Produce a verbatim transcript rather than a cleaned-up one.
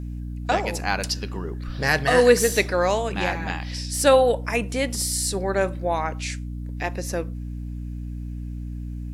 that oh. gets added to the group. Mad Max. Oh, is it the girl? Mad yeah. Max. So I did sort of watch episode